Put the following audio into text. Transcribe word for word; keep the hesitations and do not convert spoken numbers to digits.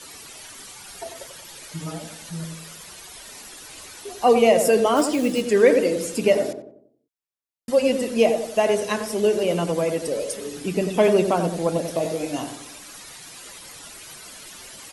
Oh yeah, so last year we did derivatives together. What you do, yeah, that is absolutely another way to do it. You can totally find the coordinates by doing that.